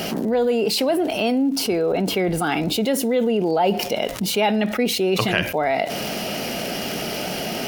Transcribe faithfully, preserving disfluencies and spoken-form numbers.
really, she wasn't into interior design. She just really liked it. She had an appreciation okay. for it.